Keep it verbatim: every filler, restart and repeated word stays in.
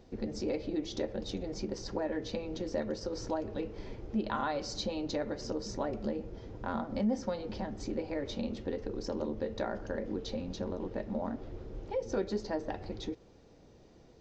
You can see a huge difference. You can see the sweater changes ever so slightly. The eyes change ever so slightly. Um, in this one you can't see the hair change, but if it was a little bit darker it would change a little bit more. Okay, so it just has that picture.